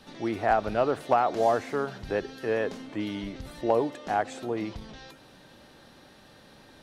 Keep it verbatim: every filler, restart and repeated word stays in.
We have another flat washer that, that the float actually